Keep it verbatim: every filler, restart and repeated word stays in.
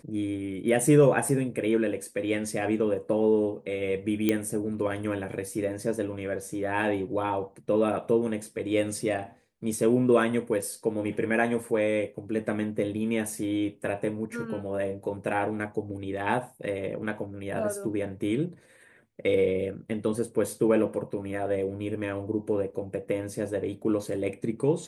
Y, y ha sido, ha sido increíble la experiencia, ha habido de todo. Eh, viví en segundo año en las residencias de la universidad y wow, toda, toda una experiencia. Mi segundo año, pues como mi primer año fue completamente en línea, sí traté mucho Mm, como de encontrar una comunidad, eh, una comunidad claro. estudiantil. Eh, entonces, pues tuve la oportunidad de unirme a un grupo de competencias de vehículos eléctricos